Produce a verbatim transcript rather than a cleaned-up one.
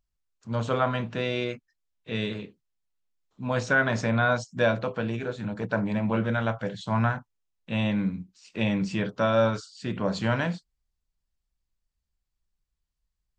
No solamente eh, muestran escenas de alto peligro, sino que también envuelven a la persona en, en ciertas situaciones.